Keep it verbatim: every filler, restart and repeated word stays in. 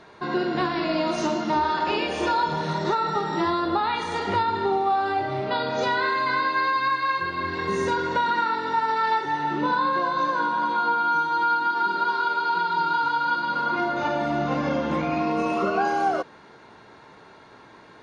Tunay ang siyang nais ko, habang damay sa kamuay, nandiyan sa palad mo.